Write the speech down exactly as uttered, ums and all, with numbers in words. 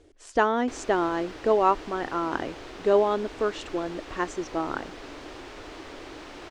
Sty, sty, go off my eye, go on the first one that passes by.